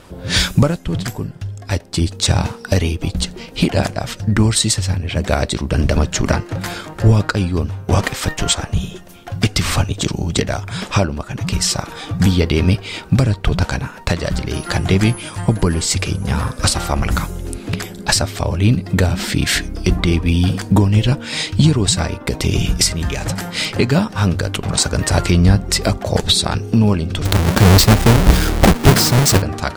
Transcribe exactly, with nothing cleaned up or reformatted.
barattootni kun ajjeechaa reebicha hidhaadhaaf doorsisa isaanii ragaa jiru dandamachuudhaan waaqayyoon waaqeffachuu isaanii itti fufanii jiru jedha. Haaluma kana keessaa biyya deemee barattoota kana tajaajilee kan deebi'e obboleessi keenya Asaffaa Malkaa. Asaffaa waliin gaaffiif deebii gooneerra yeroo isaa eeggatee isinii dhiyaata. Egaa hanga xumura sagantaa keenyaatti akka obsaan nu waliin turtan kan isin qopheessan sagantaa